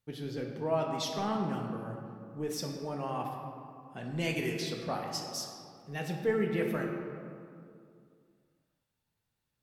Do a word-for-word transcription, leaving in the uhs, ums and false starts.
which was a broadly strong number with some one-off uh, negative surprises. And that's a very different